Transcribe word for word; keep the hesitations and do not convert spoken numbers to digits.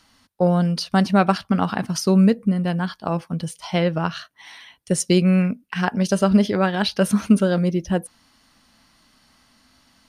Und manchmal wacht man auch einfach so mitten in der Nacht auf und ist hellwach. Deswegen hat mich das auch nicht überrascht, dass unsere Meditation